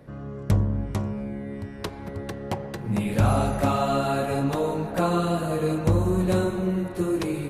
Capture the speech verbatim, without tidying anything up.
निराकारमोंकारमूलं तुरी